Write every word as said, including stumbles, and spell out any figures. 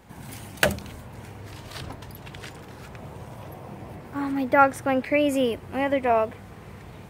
Oh, my dog's going crazy. My other dog.